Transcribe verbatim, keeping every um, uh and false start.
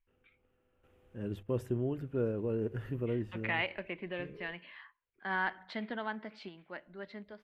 Eh, risposte multiple, quale bravissima. Ok, ok, ti do le opzioni. Uh, centonovantacinque, duecentosei,